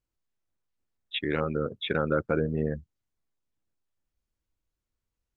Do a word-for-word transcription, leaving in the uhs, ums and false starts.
tirando, tirando a academia.